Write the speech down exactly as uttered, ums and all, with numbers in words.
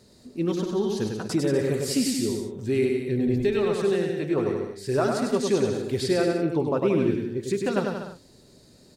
y no se producen. Si en el ejercicio del Ministerio de Relaciones Exteriores se dan situaciones que sean incompatibles, existen las